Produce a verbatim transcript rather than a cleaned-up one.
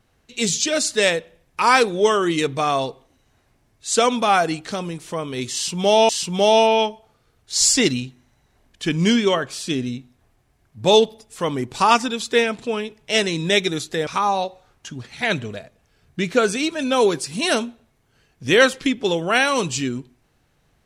It's just that I worry about somebody coming from a small, small city to New York City, both from a positive standpoint and a negative standpoint, how to handle that. Because even though it's him, there's people around you